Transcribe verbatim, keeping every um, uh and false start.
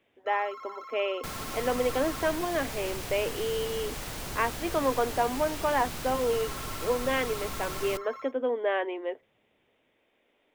dar como que el dominicano es tan buena gente y así como con tan buen corazón y unánimes también, más que todo unánimes.